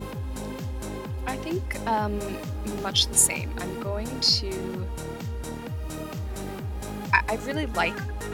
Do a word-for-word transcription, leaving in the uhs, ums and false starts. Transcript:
I think um, much the same. I'm going to. I, I really like